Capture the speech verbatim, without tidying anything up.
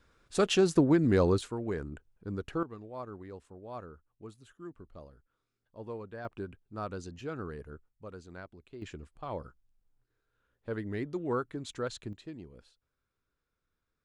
such as the windmill is for wind, and the turbine water wheel for water was the screw propeller, although adapted not as a generator, but as an application of power. Having made the work and stress continuous,